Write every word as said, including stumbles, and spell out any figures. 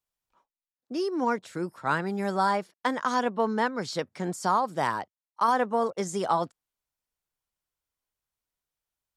Need more true crime in your life? An Audible membership can solve that. Audible is the ultimate.